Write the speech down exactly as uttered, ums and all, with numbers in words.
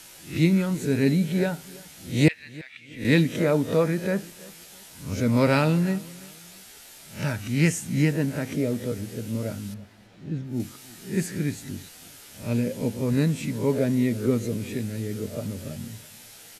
Pieniądz, religia, wielki autorytet, może moralny. Tak, jest jeden taki autorytet moralny. Jest Bóg, jest Chrystus. Ale oponenci Boga nie godzą się na Jego panowanie.